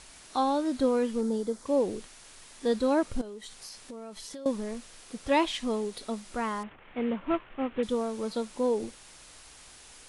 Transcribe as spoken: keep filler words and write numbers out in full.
All the doors were made of gold. The doorposts were of silver, the thresholds of brass, and the hoof of the door was of gold.